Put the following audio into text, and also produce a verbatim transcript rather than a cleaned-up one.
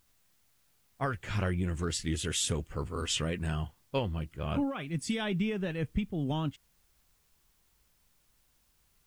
Our God, our universities are so perverse right now. Oh, my God. Oh, right. It's the idea that if people launch